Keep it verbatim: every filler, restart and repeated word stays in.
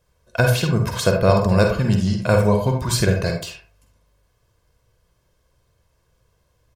affirme pour sa part dans l'après-midi avoir repoussé l'attaque.